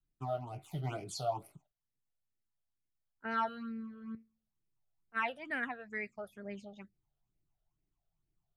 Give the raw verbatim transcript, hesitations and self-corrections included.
normal activity itself? Um, I did not have a very close relationship